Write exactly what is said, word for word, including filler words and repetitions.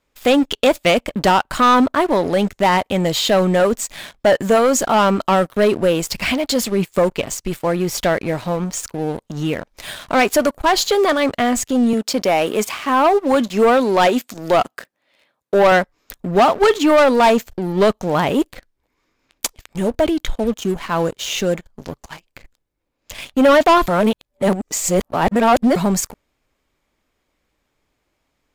thinkific dot com. I will link that in the show notes, but those um, are great ways to kind of just refocus before you start your homeschool year. All right, so the question that I'm asking you today is, how would your life look? Or what would your life look like if nobody told you how it should look like? You know, I've often sit I've been on the homeschool.